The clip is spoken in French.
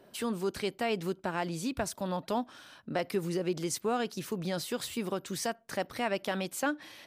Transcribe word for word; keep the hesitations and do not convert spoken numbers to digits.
de votre état et de votre paralysie, parce qu'on entend bah, que vous avez de l'espoir et qu'il faut bien sûr suivre tout ça de très près avec un médecin.